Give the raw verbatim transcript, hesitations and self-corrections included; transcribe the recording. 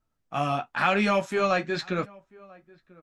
Uh, how do y'all feel like this could have